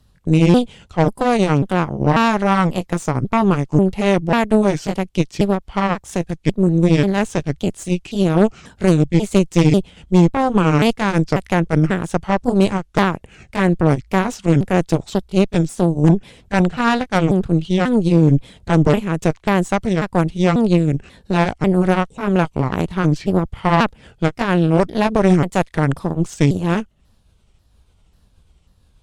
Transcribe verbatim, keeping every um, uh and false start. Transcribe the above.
นี้เขาก็ยังกล่าวว่าร่างเอกสารเป้าหมายกรุงเทพว่าด้วยเศรษฐกิจชีวภาคเศรษฐกิจหมุนเวียนและเศรษฐกิจสีเขียวหรือ บี ซี จี มีเป้าหมายการจัดการปัญหาสภาพภูมิอากาศการปล่อยก๊าซเรือนกระจกสุทธิเป็นศูนย์การค้าและการลงทุนที่ยั่งยืนการบริหารจัดการทรัพยากรที่ยั่งยืนและอนุรักษ์ความหลากหลายทางชีวภาพและการลดและบริหารจัดการของเสีย